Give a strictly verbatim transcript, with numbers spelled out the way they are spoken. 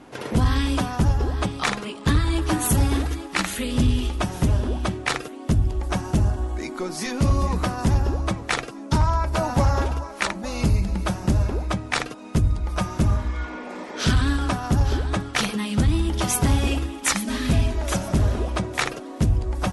Cause you are the one for me. How can I make you stay tonight?